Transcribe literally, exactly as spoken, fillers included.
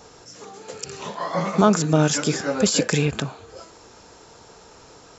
макс барских по секрету